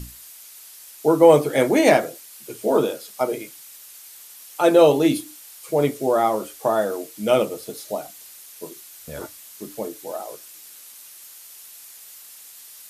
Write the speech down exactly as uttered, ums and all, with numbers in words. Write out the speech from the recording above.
we're going through, and we haven't before this. I mean, I know at least twenty-four hours prior, none of us had slept for, yeah. for, for twenty-four hours.